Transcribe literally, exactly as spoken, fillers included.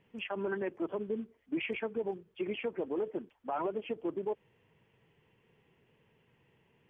সম্মেলনের প্রথম দিন বিশেষজ্ঞ এবং চিকিৎসকরা বলেছেন, বাংলাদেশে প্রতি